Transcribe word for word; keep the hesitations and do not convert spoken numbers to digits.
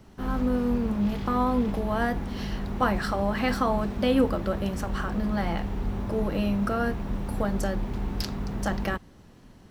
ถ้ามึงไม่ต้องกูว่าปล่อยเขาให้เขาได้อยู่กับตัวเองสักพักนึงแหละกูเองก็ควรจะจัดการ